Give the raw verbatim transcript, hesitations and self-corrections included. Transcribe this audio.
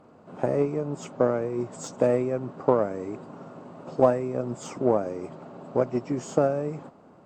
Pay and spray, stay and pray, play and sway. What did you say?